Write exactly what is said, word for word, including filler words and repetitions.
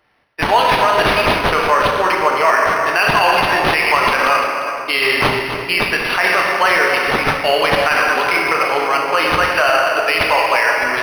His longest run this season so far is forty-one yards, and that's always been Saquon's M O, is he's the type of player because he's always kind of looking for the home run play. He's like the, the baseball player who's